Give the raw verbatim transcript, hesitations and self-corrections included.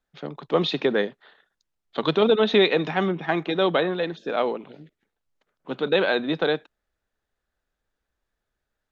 فاهم، كنت بمشي كده يعني. فكنت بفضل ماشي امتحان بامتحان كده، وبعدين الاقي نفسي الاول، فاهم. كنت دايما دي طريقه.